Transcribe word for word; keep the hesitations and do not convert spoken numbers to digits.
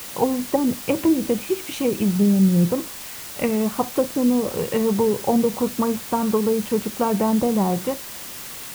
O yüzden epeydir hiçbir şey izleyemiyordum. E, hafta sonu e, bu on dokuz Mayıs'tan dolayı çocuklar bendelerdi.